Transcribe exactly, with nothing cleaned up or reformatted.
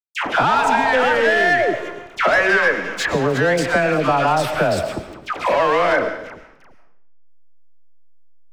Hey! How you doing? So we're very excited about Ozfest. All right.